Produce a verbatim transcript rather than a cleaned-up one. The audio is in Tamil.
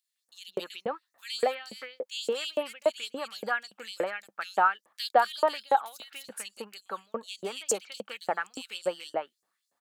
இருப்பினும் விளையாட்டு தேவையை விட பெரிய மைதானத்தில் விளையாடப்பட்டால் தற்காலிக அவுட்ஃபீல்ட் ஃபென்சிங்கிற்கு முன் எந்த எச்சரிக்கை தடமும் தேவையில்லை.